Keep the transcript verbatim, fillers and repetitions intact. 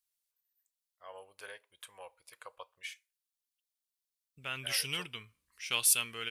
Ama bu direkt bütün muhabbeti kapatmış. Ben yani düşünürdüm. Çok... Şahsen böyle